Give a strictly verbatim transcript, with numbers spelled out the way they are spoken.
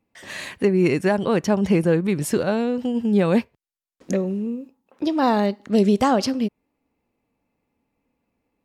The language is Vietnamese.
Tại vì đang ở trong thế giới bỉm sữa nhiều ấy. Đúng. Nhưng mà bởi vì tao ở trong thế